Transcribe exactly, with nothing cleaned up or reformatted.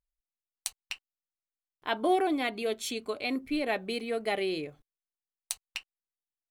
Aboro nyadi ochiko en piero abiriyo gariyo.